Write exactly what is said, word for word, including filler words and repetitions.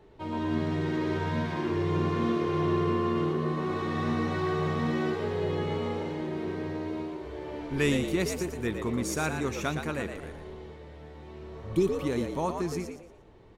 Le inchieste del commissario Sciancalepre. Doppia ipotesi